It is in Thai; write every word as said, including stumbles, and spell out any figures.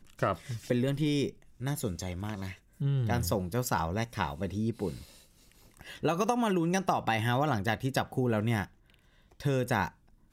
ครับเป็นเรื่องที่น่าสนใจมากนะการส่งเจ้าสาวแลกขาวไปที่ญี่ปุ่นเราก็ต้องมาลุ้นกันต่อไปฮะว่าหลังจากที่จับคู่แล้วเนี่ยเธอจะ